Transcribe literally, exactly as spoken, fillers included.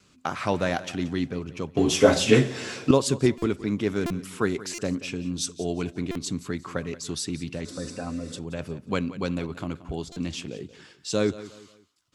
how they actually rebuild a job board strategy. Lots of people have been given free extensions or will have been given some free credits or C V database downloads or whatever when, when they were kind of paused initially. So